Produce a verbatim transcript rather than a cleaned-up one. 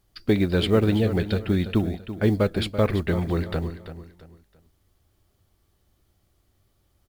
Begi desberdinak metatu ditugu, hainbat esparruren bueltan.